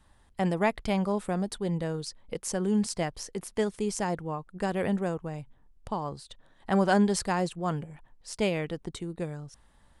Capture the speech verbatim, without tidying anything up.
And the rectangle from its windows, its saloon steps, its filthy sidewalk, gutter and roadway, paused, and with undisguised wonder stared at the two girls.